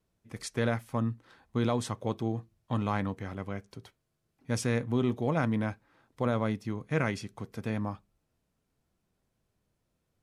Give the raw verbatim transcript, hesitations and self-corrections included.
näiteks telefon või lausa kodu on laenu peale võetud. Ja see võlgu olemine pole vaid ju eraisikute teema.